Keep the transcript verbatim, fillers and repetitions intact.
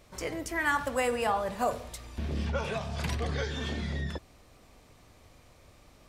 Didn't turn out the way we all had hoped. Okay.